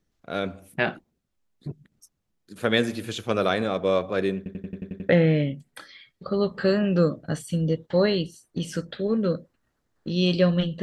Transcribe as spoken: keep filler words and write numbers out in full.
Ähm, Ja. vermehren sich die Fische von alleine, aber bei den. É, colocando assim depois isso tudo e ele aumentando